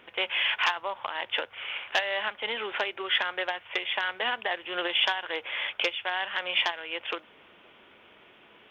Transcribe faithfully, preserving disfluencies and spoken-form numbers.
هوا خواهد شد. همچنین روزهای دوشنبه و سه شنبه هم در جنوب شرق کشور همین شرایط رو